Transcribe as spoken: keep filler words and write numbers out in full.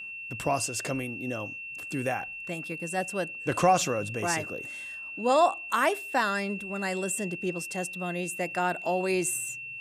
the process coming, you know, through that. Thank you, because that's what... The crossroads, basically. Right. Well, I found when I listened to people's testimonies that God always